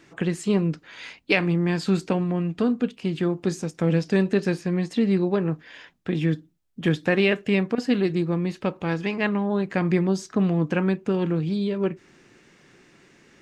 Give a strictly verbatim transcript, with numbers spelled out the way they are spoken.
creciendo. Y a mí me asusta un montón porque yo pues hasta ahora estoy en tercer semestre y digo, bueno, pues yo, yo estaría a tiempo si les digo a mis papás, venga, no, eh, cambiemos como otra metodología,